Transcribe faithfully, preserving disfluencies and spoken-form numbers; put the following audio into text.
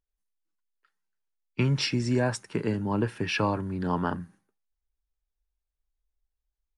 این چیزی است که اعمال فشار مینامم.